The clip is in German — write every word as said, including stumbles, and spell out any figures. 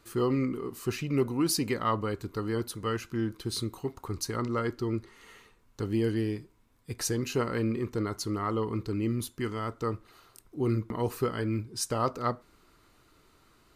Firmen verschiedener Größe gearbeitet. Da wäre zum Beispiel ThyssenKrupp Konzernleitung, da wäre Accenture ein internationaler Unternehmensberater und auch für ein Start-up